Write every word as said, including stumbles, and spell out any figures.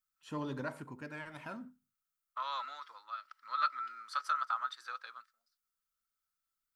شغل جرافيك وكده يعني حلو. اه موت والله، بقول لك من مسلسل ما اتعملش ازاي تقريبا في مصر.